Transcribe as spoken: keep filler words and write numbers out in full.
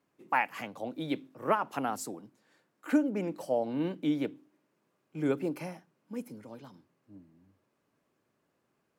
แปดแห่งของอียิปต์ราบพนาศูนย์เครื่องบินของอียิปต์เหลือเพียงแค่ไม่ถึงร้อยลำ